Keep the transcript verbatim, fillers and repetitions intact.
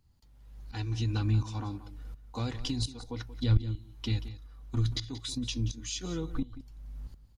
Аймгийн намын хороонд Горькийн сургуульд явъя гээд өргөдөл өгсөн чинь зөвшөөрөөгүй.